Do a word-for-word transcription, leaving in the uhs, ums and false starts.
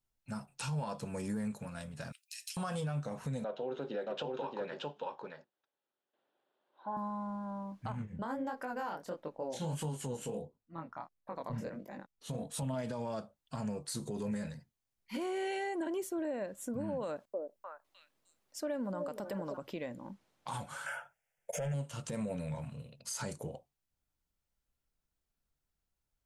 な、タワーとも言えんくもないみたいな。たまになんか船が通るときだけ、ちょっと開くね、ちょっと開くね。はあ、うん。あ、真ん中がちょっとこう。そうそうそうそう。なんか、パカパカするみたいな。うん、そう、その間は、あの、通行止めやね。へえ、何それ、すごい。うん、それもなんか建物が綺麗な？あ、この建物がもう最高。